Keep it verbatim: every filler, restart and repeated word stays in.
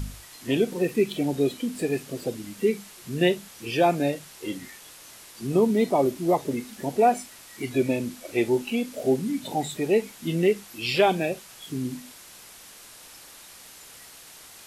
Mais le préfet qui endosse toutes ces responsabilités n'est jamais élu. Nommé par le pouvoir politique en place, et de même révoqué, promu, transféré, il n'est jamais soumis.